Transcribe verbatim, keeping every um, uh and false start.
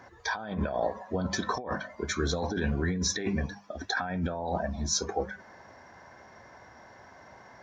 Tyndall went to court, which resulted in reinstatement of Tyndall and his supporter.